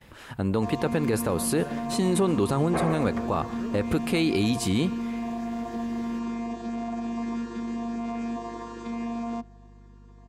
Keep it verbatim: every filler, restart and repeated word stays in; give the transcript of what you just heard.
안동 피터팬 게스트하우스, 신손 노상훈 성형외과, 에프케이에이지,